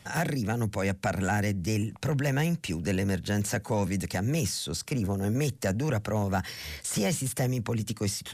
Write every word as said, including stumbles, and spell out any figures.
arrivano poi a parlare del problema in più dell'emergenza Covid, che ha messo, scrivono e mette a dura prova sia i sistemi politico-istituzionali